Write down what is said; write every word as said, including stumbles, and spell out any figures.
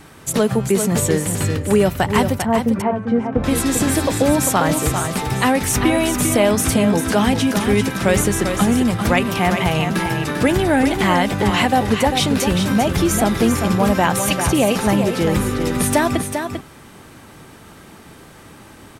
Local businesses. We offer advertising packages for businesses of all sizes. Our experienced sales team will guide you through the process of owning a great campaign. Bring your own ad or have our production team make you something in one of our sixty-eight languages. Start the start the